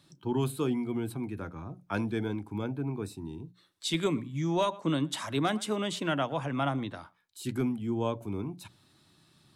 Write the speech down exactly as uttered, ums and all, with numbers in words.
도로서 임금을 섬기다가 안 되면 그만두는 것이니 지금 유와 군은 자리만 채우는 신하라고 할 만합니다. 지금 유와 군은 자...